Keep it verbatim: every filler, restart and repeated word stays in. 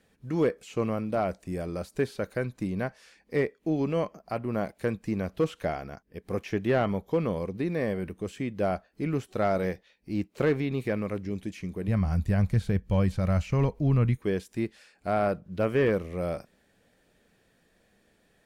Due sono andati alla stessa cantina e uno ad una cantina toscana. E procediamo con ordine, così da illustrare i tre vini che hanno raggiunto i cinque diamanti, anche se poi sarà solo uno di questi ad aver